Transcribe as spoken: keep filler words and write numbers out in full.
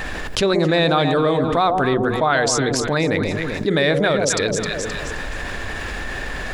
Killing a man on your own property requires some explaining. You may have noticed it.